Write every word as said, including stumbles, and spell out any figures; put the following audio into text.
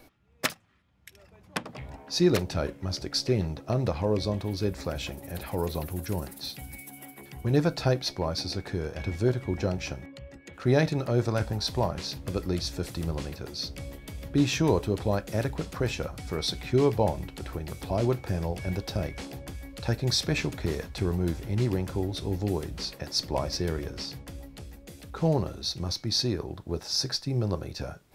Sealing tape must extend under horizontal Z flashing at horizontal joints. Whenever tape splices occur at a vertical junction, create an overlapping splice of at least fifty millimeters. Be sure to apply adequate pressure for a secure bond between the plywood panel and the tape, taking special care to remove any wrinkles or voids at splice areas. Corners must be sealed with sixty millimeter